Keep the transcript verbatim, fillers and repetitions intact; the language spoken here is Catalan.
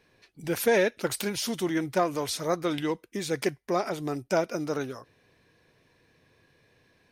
De fet, l'extrem sud-oriental del Serrat del Llop és aquest pla esmentat en darrer lloc.